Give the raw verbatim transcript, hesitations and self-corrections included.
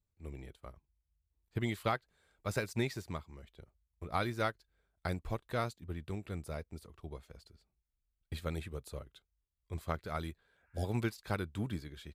nominiert war. Ich habe ihn gefragt, was er als nächstes machen möchte. Und Ali sagt, einen Podcast über die dunklen Seiten des Oktoberfestes. Ich war nicht überzeugt und fragte Ali, warum willst gerade du diese Geschichte